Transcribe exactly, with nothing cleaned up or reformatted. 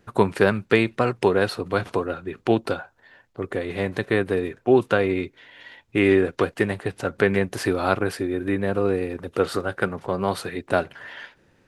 Confía en PayPal por eso, pues por las disputas, porque hay gente que te disputa y, y después tienes que estar pendiente si vas a recibir dinero de, de personas que no conoces y tal.